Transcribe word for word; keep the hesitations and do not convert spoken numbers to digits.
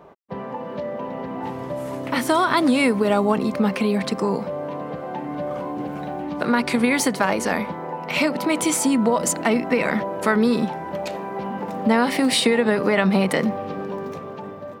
I thought I knew where I wanted my career to go. But my careers advisor helped me to see what's out there for me. Now I feel sure about where I'm heading.